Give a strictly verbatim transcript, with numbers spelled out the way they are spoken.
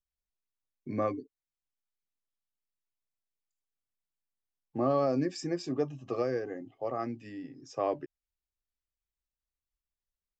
ما ما نفسي نفسي بجد تتغير، يعني الحوار عندي صعب.